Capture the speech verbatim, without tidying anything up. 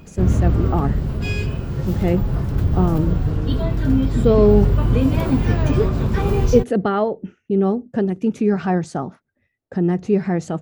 since that we are. Okay, um, so it's about, you know, connecting to your higher self. Connect to your higher self.